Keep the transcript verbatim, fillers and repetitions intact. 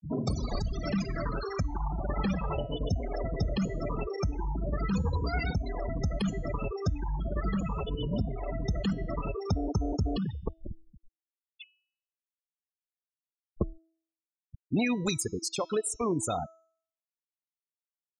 New Weetabix chocolate spoon size.